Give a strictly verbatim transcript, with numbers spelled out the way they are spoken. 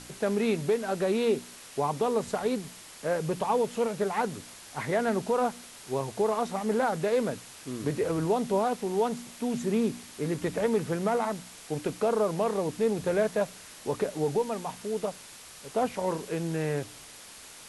التمرين بين اجاييه وعبد الله السعيد بتعوض سرعه العدل. احيانا الكره والكره اسرع من اللاعب دائما، الوان تو هات والوان تو ثري اللي بتتعمل في الملعب وبتتكرر مره واثنين وثلاثه وجمل محفوظه، تشعر ان